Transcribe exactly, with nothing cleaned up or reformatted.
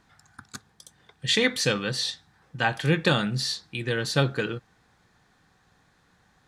A shape service that returns either a circle